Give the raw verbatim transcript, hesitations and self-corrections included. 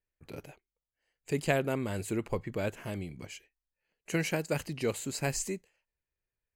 دادم. فکر کردم منظور پاپی باید همین باشه. چون شاید وقتی جاسوس هستید